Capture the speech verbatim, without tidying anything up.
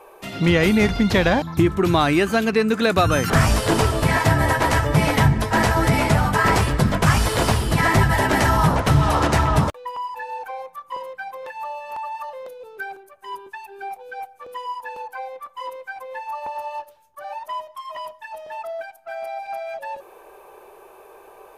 మీ అయ్య నేర్పించాడా? ఇప్పుడు మా అయ్య సంగతి ఎందుకులే బాబాయ్.